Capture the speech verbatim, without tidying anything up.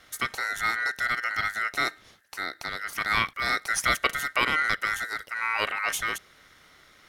Estoy deseando tenerte desde aquí. Que, que me gustaría que estés participando y me puedes seguir como ahora haces.